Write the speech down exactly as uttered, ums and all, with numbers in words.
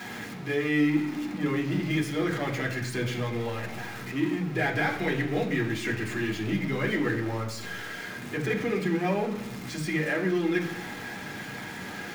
They, you know, he, he gets another contract extension on the line. He, at that point, he won't be a restricted free agent. He can go anywhere he wants. If they put him through hell just to get every little nick